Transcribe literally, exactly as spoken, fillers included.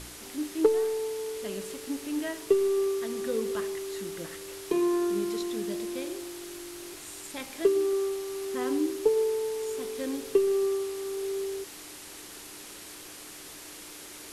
second finger, play your second finger and go back to black. Can you just do that again? Second, thumb, second,